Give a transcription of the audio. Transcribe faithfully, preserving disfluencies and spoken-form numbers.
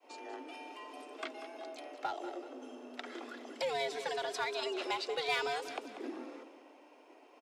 Follow. Anyways, we're gonna go to Target and get matching pajamas.